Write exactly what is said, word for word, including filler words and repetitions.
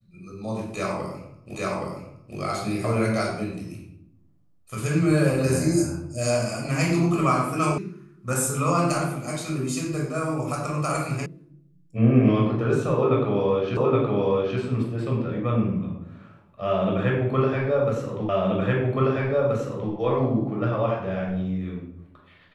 الماضي بتاعه بقى بتاعه بقى وعشان يحاول يرجع البنت دي. ففيلم لذيذ. آه نهايته ممكن نبقى عارفينها، بس اللي هو انت عارف الاكشن اللي بيشدك ده، وحتى لو انت عارف نهايته. امم انا كنت لسه هقول لك هو جي... هقول لك هو جيسون ستاثام تقريبا. آه، انا بحبه كل حاجه بس أدو... آه، انا بحبه كل حاجه بس ادواره كلها واحده يعني.